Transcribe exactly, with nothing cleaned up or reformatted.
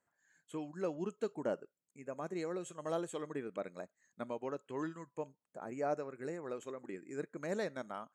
So உள்ள உறுத்தக்கூடாது. இந்த மாதிரி எவ்வளவு நம்மளால சொல்ல முடியுது பாருங்களேன். நம்ம போல தொழில்நுட்பம் அறியாதவர்களே எவ்வளவு சொல்ல முடியுது. இதற்கு மேலே என்னன்னா